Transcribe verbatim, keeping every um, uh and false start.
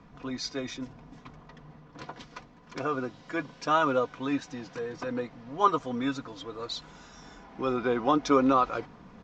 police station. We're having a good time with our police these days. They make wonderful musicals with us, whether they want to or not. I